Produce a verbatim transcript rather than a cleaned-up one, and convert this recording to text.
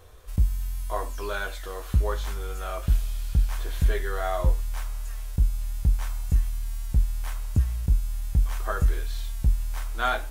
are blessed or fortunate enough to figure out a purpose. Not